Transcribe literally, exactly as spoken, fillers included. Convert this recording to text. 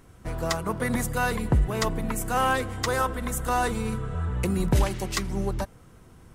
Up in the sky, way up in the sky, way up in the sky. Any boy touch the road.